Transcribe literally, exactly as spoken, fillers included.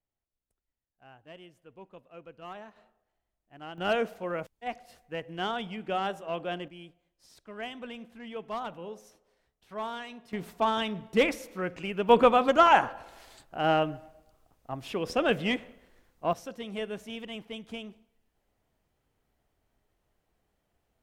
Uh, that is the book of Obadiah. And I know for a fact that now you guys are going to be scrambling through your Bibles, trying to find desperately the book of Obadiah. Um, I'm sure some of you are sitting here this evening thinking,